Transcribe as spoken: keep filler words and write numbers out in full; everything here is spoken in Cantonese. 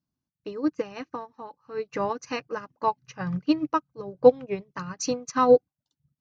表姐放學去左赤鱲角長天北路公園打韆鞦